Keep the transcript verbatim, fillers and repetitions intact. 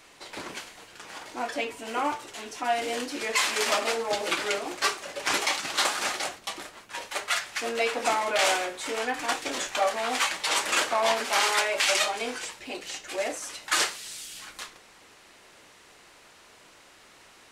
Now take the knot and tie it into your three bubble roll through. Then make about a two and a half inch bubble, followed by a one inch pinch twist.